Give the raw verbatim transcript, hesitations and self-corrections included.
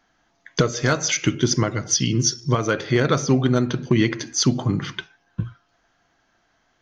Das Herzstück des Magazins war seither das sogenannte Projekt Zukunft.